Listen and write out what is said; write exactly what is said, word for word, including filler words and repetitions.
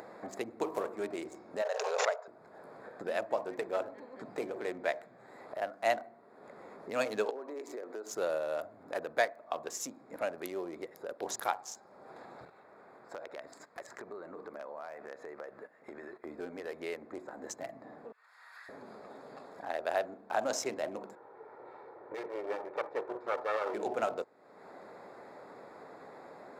I'm staying put for a few days. Then I took a flight to the airport to take a to take a plane back. And and you know, in the old days, you have this uh, at the back of the seat in front of you, you get the postcards. So I can I scribbled a note to my wife. I say, but if you don't meet again, please understand. I have, I have I have not seen that note. Maybe when you capture postcards, you open up the